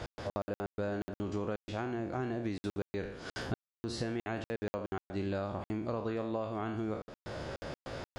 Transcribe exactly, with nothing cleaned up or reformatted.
قال أنبأنا ابن جريج عن أبي الزبير أنه سمع جابر بن عبد الله رضي الله عنه